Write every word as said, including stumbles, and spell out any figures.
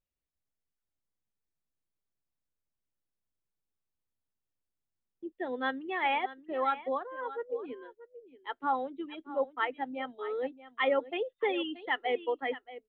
Então, na minha época, eu adorava, menina. É pra onde eu ia com meu pai, com a minha mãe. Aí eu pensei em cham- eh, botar esse